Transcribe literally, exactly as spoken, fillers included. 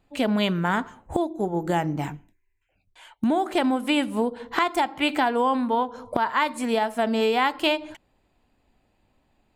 mke mwema huku Buganda. Mke mvivu hata pika luombo kwa ajili ya familia yake